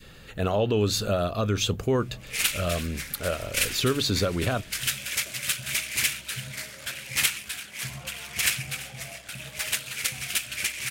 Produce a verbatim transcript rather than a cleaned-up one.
and all those uh, other support um, uh, services that we have.